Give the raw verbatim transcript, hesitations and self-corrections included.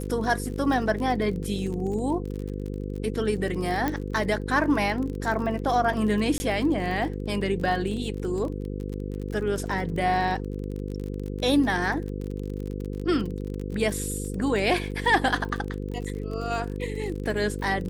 Two Hearts itu membernya ada Jiwoo, itu leadernya. Ada Carmen, Carmen itu orang Indonesianya yang dari Bali itu. Terus ada Ena, hmm bias gue. Terus ada